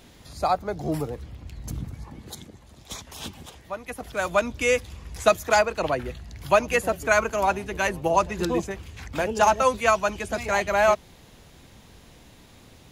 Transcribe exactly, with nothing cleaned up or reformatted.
साथ में घूम रहे हैं। वन के सब्सक्राइबर वन के सब्सक्राइबर करवाइए, वन के सब्सक्राइबर करवा दीजिए गाइस बहुत ही जल्दी से। मैं चाहता हूं कि आप वन के सब्सक्राइब कराएं।